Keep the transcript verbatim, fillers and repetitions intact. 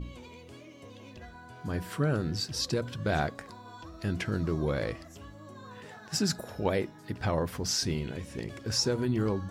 My friends stepped back and turned away. This is quite a powerful scene, I think. A seven-year-old